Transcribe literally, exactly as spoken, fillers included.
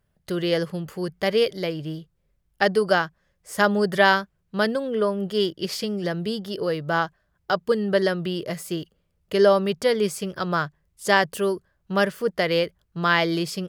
ꯇꯨꯔꯦꯜ ꯍꯨꯝꯐꯨ ꯇꯔꯦꯠ ꯂꯩꯔꯤ, ꯑꯗꯨꯒ ꯁꯃꯨꯗ꯭ꯔ ꯃꯅꯨꯡꯂꯣꯝꯒꯤ ꯏꯁꯤꯡ ꯂꯝꯕꯤꯒꯤ ꯑꯣꯏꯕ ꯑꯄꯨꯟꯕ ꯂꯝꯕꯤ ꯑꯁꯤ ꯀꯤꯂꯣꯃꯤꯇꯔ ꯂꯤꯁꯤꯡ ꯑꯃ ꯆꯥꯇ꯭ꯔꯨꯛ ꯃꯔꯐꯨꯇꯔꯦꯠ ꯃꯥꯏꯜ ꯂꯤꯁꯤꯡ